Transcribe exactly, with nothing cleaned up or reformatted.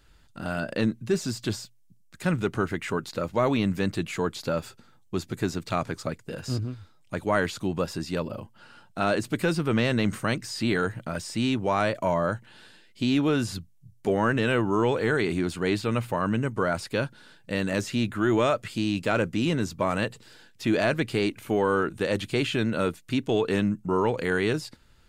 Uh, and this is just kind of the perfect short stuff. Why we invented short stuff was because of topics like this, mm-hmm. like why are school buses yellow? Uh, it's because of a man named Frank Cyr, uh, C Y R. He was born in a rural area. He was raised on a farm in Nebraska, and as he grew up, he got a bee in his bonnet to advocate for the education of people in rural areas